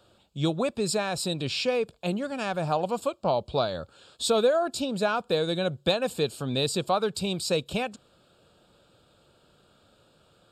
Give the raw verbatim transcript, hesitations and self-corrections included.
you whip his ass into shape, and you're going to have a hell of a football player. So there are teams out there that are going to benefit from this if other teams say can't